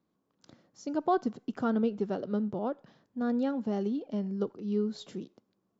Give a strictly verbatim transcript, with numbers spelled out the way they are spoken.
Singapore Economic Development Board Nanyang Valley and Loke Yew Street